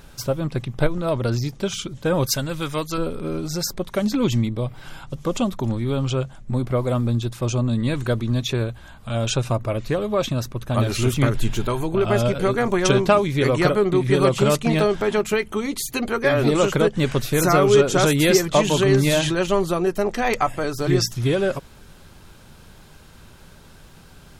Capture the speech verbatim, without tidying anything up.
Stawiam taki pełny obraz i też tę ocenę wywodzę ze spotkań z ludźmi, bo od początku mówiłem, że mój program będzie tworzony nie w gabinecie szefa partii, ale właśnie na spotkaniach ale z ludźmi. Ale partii czytał w ogóle pański program? Bo ja czytał bym, i wielokro- jak ja bym był Piechocińskim, to bym powiedział, człowieku, idź z tym programem. Wielokrotnie no potwierdzał, że, że jest obok że jest mnie... źle rządzony ten kraj, a P S L jest... jest wiele